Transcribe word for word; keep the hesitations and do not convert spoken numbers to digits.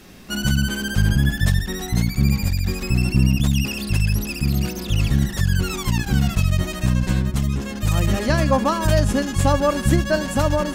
Ay, ay, ay, compadre, es el saborcito, el saborcito.